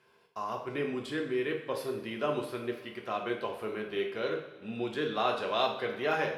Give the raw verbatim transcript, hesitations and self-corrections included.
آپ نے مجھے میرے پسندیدہ مصنف کی کتابیں تحفے میں دے کر مجھے لاجواب کر دیا ہے!